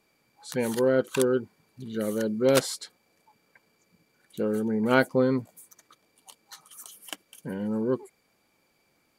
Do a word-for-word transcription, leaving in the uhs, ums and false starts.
Sam Bradford, Javed Best, Jeremy Maclin, and a rookie.